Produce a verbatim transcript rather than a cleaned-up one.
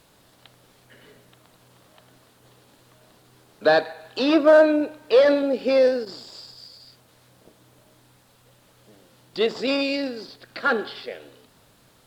that even in his diseased conscience,